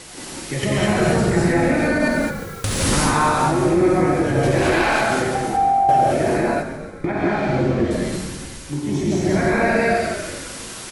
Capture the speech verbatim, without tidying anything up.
que son las cosas que se hacen a una muchísimas gracias.